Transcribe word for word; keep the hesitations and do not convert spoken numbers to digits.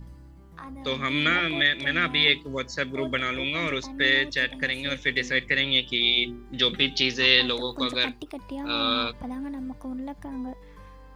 तो हम ना मैं मैं ना अभी एक व्हाट्सएप ग्रुप बना लूंगा और उस पे चैट करेंगे और फिर डिसाइड करेंगे कि जो भी चीजें लोगों को अगर